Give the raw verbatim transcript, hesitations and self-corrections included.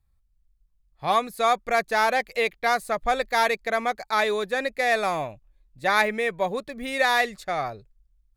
हमसभ प्रचारक एकटा सफल कार्यक्रमक आयोजन कयलहुँ जाहिमे बहुत भीड़ आयल छल।